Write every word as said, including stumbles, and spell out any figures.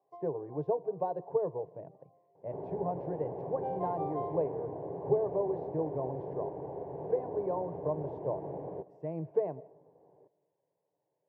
Distillery was opened by the Cuervo family, and two hundred twenty-nine years later, Cuervo is still going strong. Family owned from the start. Same family.